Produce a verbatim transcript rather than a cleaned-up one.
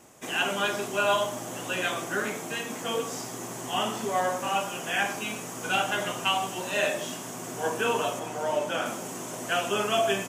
Atomize it well and lay down very thin coats onto our positive masking without having a palpable edge or buildup when we're all done. Now load it up in